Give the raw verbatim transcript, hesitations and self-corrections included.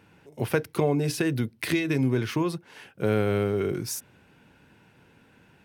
En fait, quand on essaye de créer des nouvelles choses, euh,